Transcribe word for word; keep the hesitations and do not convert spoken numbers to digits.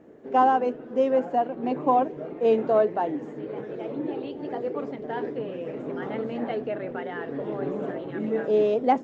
cada vez debe ser mejor en todo el país. La, la línea eléctrica, ¿qué porcentaje semanalmente hay que reparar? ¿Cómo es esa dinámica? Eh, las